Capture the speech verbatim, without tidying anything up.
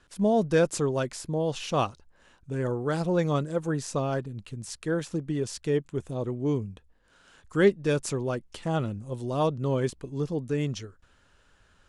Small debts are like small shot. They are rattling on every side and can scarcely be escaped without a wound. Great debts are like cannon, of loud noise but little danger.